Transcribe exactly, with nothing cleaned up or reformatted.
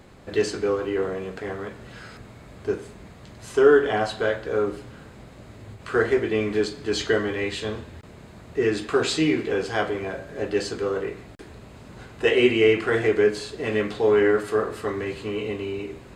a disability or an impairment. The th third aspect of prohibiting dis discrimination is perceived as having a, a disability. The A D A prohibits an employer for, from making any